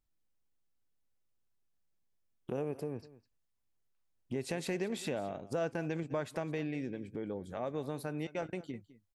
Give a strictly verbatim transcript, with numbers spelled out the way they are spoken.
Evet, evet. Geçen şey demiş ya, zaten demiş baştan belliydi demiş böyle olacak. Abi o zaman sen niye geldin ki?